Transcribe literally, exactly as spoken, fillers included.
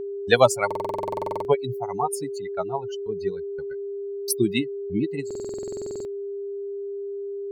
Для вас по информации телеканала «Что делать ТВ». В студии Дмитрий